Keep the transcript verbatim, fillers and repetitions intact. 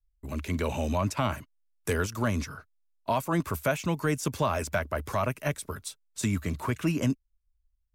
everyone can go home on time. There's Grainger, offering professional-grade supplies backed by product experts so you can quickly and